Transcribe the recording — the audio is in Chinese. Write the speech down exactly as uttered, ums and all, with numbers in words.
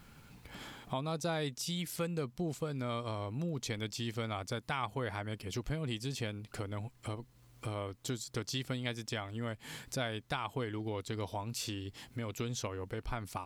好，那在积分的部分呢，呃，目前的积分啊，在大会还没给出 penalty 之前，可能呃。呃，就是的积分应该是这样，因为在大会如果这个黄旗没有遵守有被判罚